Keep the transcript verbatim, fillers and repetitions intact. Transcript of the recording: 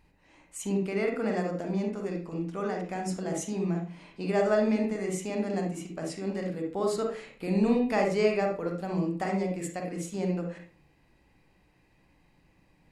Sin querer, con el agotamiento del control, alcanzo la cima y gradualmente desciendo en la anticipación del reposo que nunca llega por otra montaña que está creciendo.